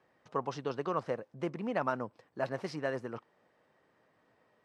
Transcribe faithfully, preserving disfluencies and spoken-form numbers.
propósitos de conocer de primera mano las necesidades de los